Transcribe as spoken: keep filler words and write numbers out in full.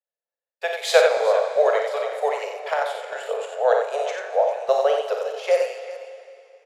fifty-seven were on board, including forty-eight passengers. Those who weren't injured walked the length of the jetty.